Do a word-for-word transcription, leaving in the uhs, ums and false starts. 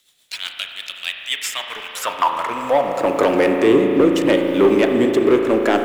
តែមានតម្លៃទាបសមរម្យសំណងរឹងមាំក្នុងក្រុងមែនទេដូច្នេះលោកអ្នកមានជំរឿនក្នុងការ